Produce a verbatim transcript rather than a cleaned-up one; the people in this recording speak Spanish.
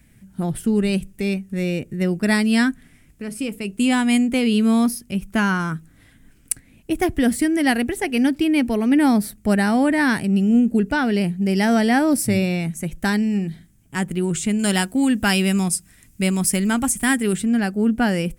o sureste de, de Ucrania. Pero sí, efectivamente vimos esta, esta explosión de la represa que no tiene, por lo menos por ahora, ningún culpable. De lado a lado se, se están atribuyendo la culpa y vemos, vemos el mapa, se están atribuyendo la culpa de,